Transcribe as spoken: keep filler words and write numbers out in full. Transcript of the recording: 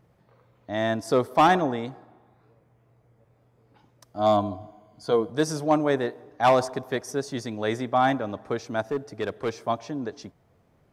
And so finally, um, so this is one way that Alice could fix this, using lazy bind on the push method to get a push function that she